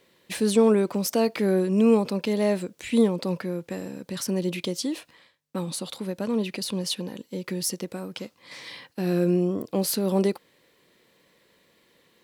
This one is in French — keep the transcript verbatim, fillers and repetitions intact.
Nous faisions le constat que nous, en tant qu'élèves, puis en tant que pe- personnel éducatif, ben, on ne se retrouvait pas dans l'éducation nationale et que c'était pas OK. Euh, on se rendait